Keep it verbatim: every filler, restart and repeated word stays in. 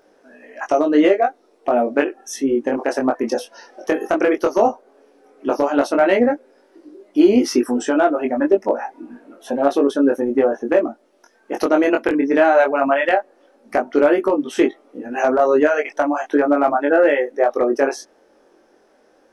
eh, hasta dónde llega, para ver si tenemos que hacer más pinchazos. Están previstos dos, los dos en la zona negra, y si funciona, lógicamente, pues será la solución definitiva de este tema. Esto también nos permitirá, de alguna manera, capturar y conducir. Ya les he hablado ya de que estamos estudiando la manera de, de aprovechar ese